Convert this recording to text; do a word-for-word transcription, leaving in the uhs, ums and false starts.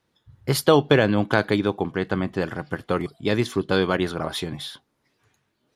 Esta ópera nunca ha caído completamente del repertorio y ha disfrutado de varias grabaciones.